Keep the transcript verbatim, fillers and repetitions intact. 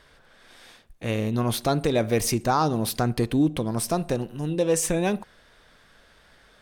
E nonostante le avversità, nonostante tutto, nonostante non deve essere neanche